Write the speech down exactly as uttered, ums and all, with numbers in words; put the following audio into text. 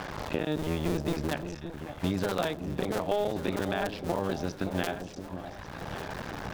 and you use these nets. These are like bigger hole, bigger mesh, more resistant nets.